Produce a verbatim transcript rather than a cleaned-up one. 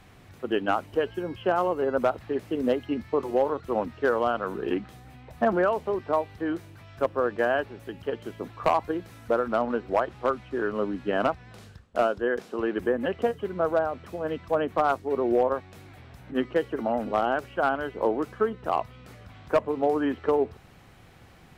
but they're not catching them shallow. They're in about fifteen, eighteen foot of water throwing Carolina rigs. And we also talked to a couple of guys that's been catching some crappie, better known as white perch here in Louisiana. Uh, they're at Toledo Bend. They're catching them around twenty, twenty-five foot of water. And they're catching them on live shiners over treetops. A couple more of these cold